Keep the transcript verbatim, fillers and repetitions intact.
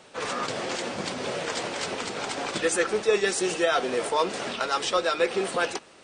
The security agencies there have been informed, and I'm sure they are making frantic